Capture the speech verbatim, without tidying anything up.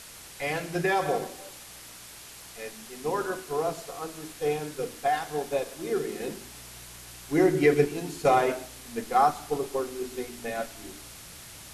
and the devil. And in order for us to understand the battle that we're in, we're given insight in the Gospel according to Saint Matthew.